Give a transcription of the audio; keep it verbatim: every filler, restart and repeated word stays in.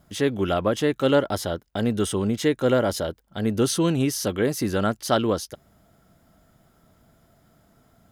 जे गुलाबाचेय colour आसात आनी दसवतीचेय colour आसात आनी दसवन ही सगळे सिजनांत चालू आसता.